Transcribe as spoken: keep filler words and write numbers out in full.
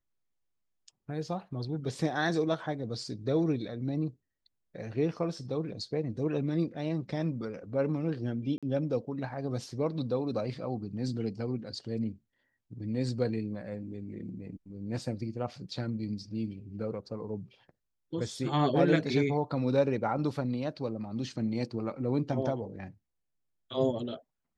اي صح مظبوط، بس انا عايز اقول لك حاجه، بس الدوري الالماني غير خالص الدوري الاسباني. الدوري الالماني ايا كان ب- بايرن ميونخ جامدين جامده وكل حاجه، بس برضه الدوري ضعيف قوي بالنسبه للدوري الاسباني، بالنسبه لل... لل... لل... للناس لما تيجي تلعب في الشامبيونز ليج، دوري ابطال اوروبا. بس بص هل هقول لك انت شايف ايه. هو كمدرب عنده فنيات ولا ما عندوش فنيات، ولا لو انت اه متابعه يعني؟ اه لا،